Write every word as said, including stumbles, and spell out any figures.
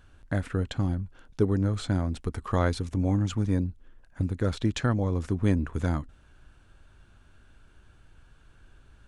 After a time there were no sounds but the cries of the mourners within and the gusty turmoil of the wind without.